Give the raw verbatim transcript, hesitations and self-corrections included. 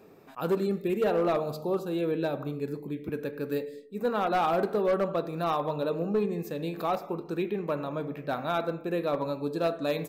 அதுலேயும் பெரிய அளவில் அவங்க ஸ்கோர் செய்யவில்லை அப்படிங்கிறது குறிப்பிடத்தக்கது. இதனால் அடுத்த வருடம் பார்த்தீங்கன்னா அவங்கள மும்பை இந்தியன்ஸ் அணி காசு கொடுத்து ரீட்டைன் பண்ணாமல் விட்டுட்டாங்க. அதன் பிறகு அவங்க குஜராத் லைன்ஸ்